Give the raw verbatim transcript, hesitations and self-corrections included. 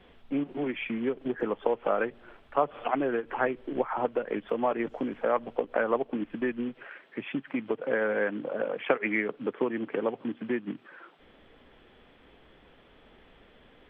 in uu heshiiyo wixii lasoo saaray. taas macnaheed ay tahay waxa hadda ay soomaaliya kun iyo sagaal boqol laba kun iyo sideedii heshiiskii sharcigii petroleumka ee laba kun iyo sideedii